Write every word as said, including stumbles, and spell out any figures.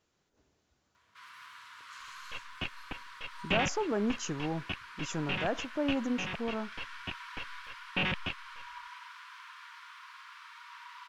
Да особо ничего. Еще на дачу поедем скоро.